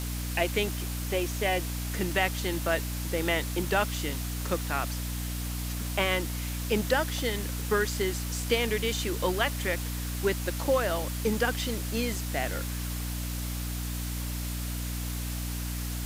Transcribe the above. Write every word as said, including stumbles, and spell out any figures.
I think they said convection, but they meant induction cooktops. And induction versus standard issue electric with the coil, induction is better.